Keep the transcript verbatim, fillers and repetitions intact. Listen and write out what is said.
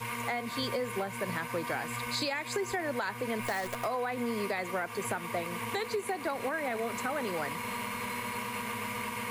and he is less than halfway dressed. She actually started laughing and says, "Oh, I knew you guys were up to something." Then she said, "Don't worry, I won't tell anyone."